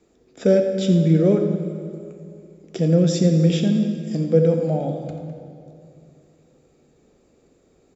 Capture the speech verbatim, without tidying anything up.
Third Chin Bee Road, Canossian Mission and Bedok Mall.